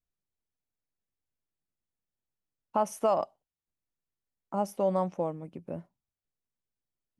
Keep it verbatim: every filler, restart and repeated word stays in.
Hasta hasta olan formu gibi.